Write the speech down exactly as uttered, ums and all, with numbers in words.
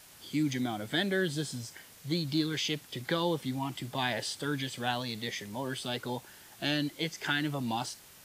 huge amount of vendors. This is the dealership to go if you want to buy a Sturgis Rally Edition motorcycle, and it's kind of a must